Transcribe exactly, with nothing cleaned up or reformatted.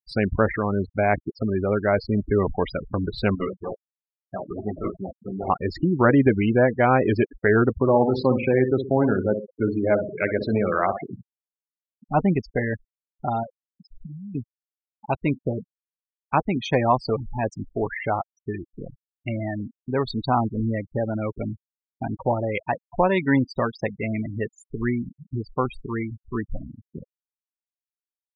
same pressure on his back that some of these other guys seem to. Of course, that's from December. Is he ready to be that guy? Is it fair to put all this on Shea at this point, or is that, does he have, I guess, any other option? I think it's fair. Uh, I think that I think Shea also had some forced shots too, and there were some times when he had Kevin open on Quad A. I, Quad A Green starts that game and hits three, his first three three pointers.